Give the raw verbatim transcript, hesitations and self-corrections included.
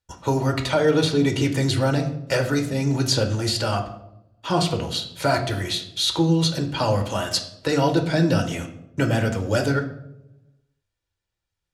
who work tirelessly to keep things running, everything would suddenly stop. Hospitals, factories, schools, and power plants, they all depend on you, no matter the weather